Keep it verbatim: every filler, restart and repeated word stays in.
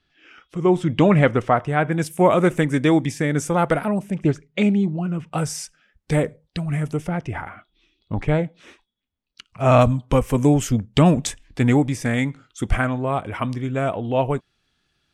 For those who don't have the Fatiha, then it's four other things that they will be saying in Salah. But I don't think there's any one of us that don't have the Fatiha. Okay? Um, but for those who don't, then they will be saying Subhanallah, Alhamdulillah, Allahu Akbar.